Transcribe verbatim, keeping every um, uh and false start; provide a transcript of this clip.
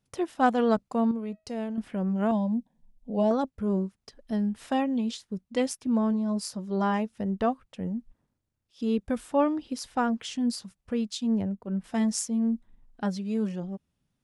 After Father Lacombe returned from Rome, well approved and furnished with testimonials of life and doctrine, he performed his functions of preaching and confessing as usual.